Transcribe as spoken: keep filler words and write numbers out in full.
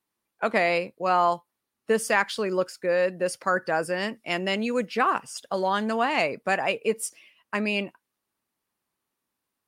okay, well, this actually looks good. This part doesn't. And then you adjust along the way. But I, it's, I mean,